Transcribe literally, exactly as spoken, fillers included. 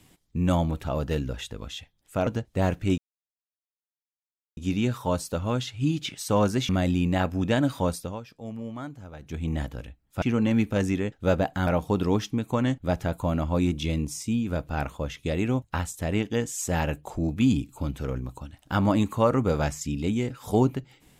نامتعادل داشته باشه. فرد در پیگیری خواسته‌هاش هیچ سازش عملی نبودن خواسته‌هاش عموماً توجهی نداره. فرد رو نمیپذیره و به امر خود رشد میکنه و تکانه‌های جنسی و پرخاشگری رو از طریق سرکوبی کنترل میکنه. اما این کار رو به وسیله خود